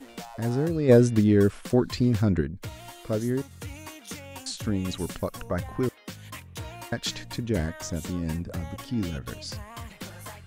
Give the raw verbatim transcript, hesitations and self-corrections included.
As early as the year fourteen hundred, clavier strings were plucked by quill, attached to jacks at the end of the key levers.